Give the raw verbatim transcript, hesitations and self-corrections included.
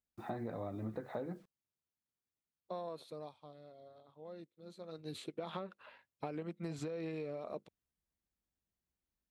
حاجة أو علّمتك حاجة؟ آه الصراحة هواية مثلًا السباحة علّمتني إزاي أب